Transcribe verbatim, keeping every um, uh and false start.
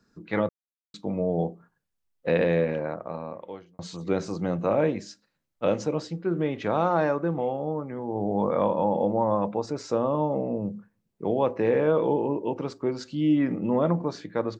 que nós temos como é, a, hoje nossas doenças mentais, antes eram simplesmente, ah, é o demônio, é uma possessão, ou até outras coisas que não eram classificadas